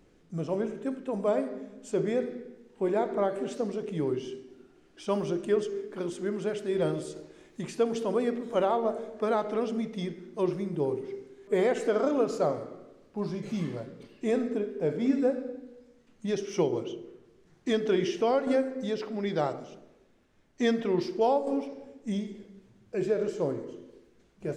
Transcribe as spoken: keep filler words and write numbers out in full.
Mas, ao mesmo tempo, também saber olhar para aqueles que estamos aqui hoje. Que somos aqueles que recebemos esta herança e que estamos também a prepará-la para a transmitir aos vindouros. É esta relação positiva entre a vida e as pessoas, entre a história e as comunidades, entre os povos e as gerações, que é